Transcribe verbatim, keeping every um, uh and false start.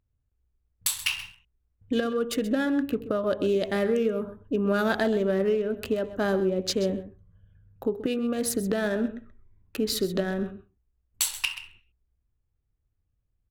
Lobo cudan kipoko iye aryo i mwaka alip aryo ki apar wiye acel kuping me Sudan ki Sudan.